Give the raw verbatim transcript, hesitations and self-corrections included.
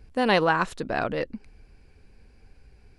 Then I laughed about it.